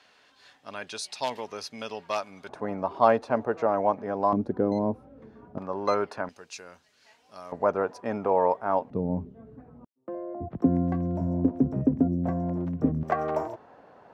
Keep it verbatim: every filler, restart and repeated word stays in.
And I just toggle this middle button between the high temperature, I want the alarm to go off, and the low temperature, uh, whether it's indoor or outdoor.